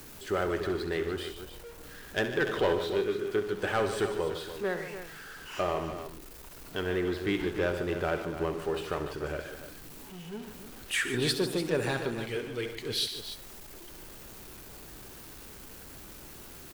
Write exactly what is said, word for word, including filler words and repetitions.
his driveway to his neighbors. And they're close, the, the, the houses are close. Very. Um, and then he was beaten to death and he died from blunt force trauma to the head. Mm-hmm. And just to think that happened like a, like a,